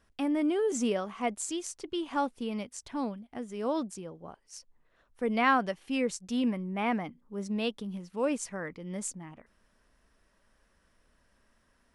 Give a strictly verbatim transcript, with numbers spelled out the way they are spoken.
And the new zeal had ceased to be healthy in its tone as the old zeal was, for now the fierce demon Mammon was making his voice heard in this matter.